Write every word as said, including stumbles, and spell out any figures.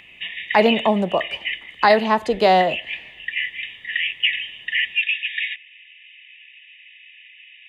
I didn't own the book. I would have to get